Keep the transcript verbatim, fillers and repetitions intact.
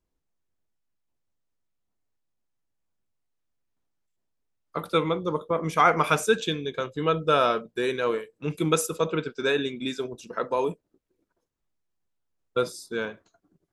اكتر ماده بكره مش عارف، ما حسيتش ان كان في ماده بتضايقني قوي. ممكن بس فتره ابتدائي الانجليزي ما كنتش بحبه قوي. بس يعني